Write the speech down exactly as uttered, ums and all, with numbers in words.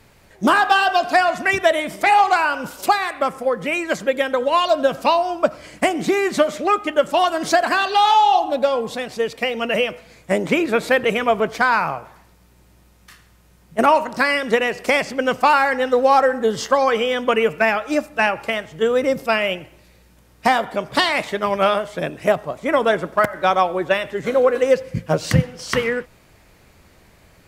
My Bible tells me that he fell down flat before Jesus, began to wallow in the foam, and Jesus looked at the Father and said, how long ago since this came unto him? And Jesus said to him, of a child. And oftentimes it has cast him in the fire and in the water and to destroy him, but if thou, if thou canst do anything, have compassion on us and help us. You know there's a prayer God always answers. You know what it is? A sincere